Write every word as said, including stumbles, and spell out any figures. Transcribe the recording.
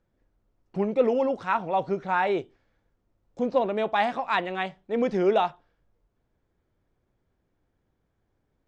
คุณก็รู้ว่าลูกค้าของเราคือใครคุณส่งอีเมลไปให้เขาอ่านยังไงในมือถือเหรอ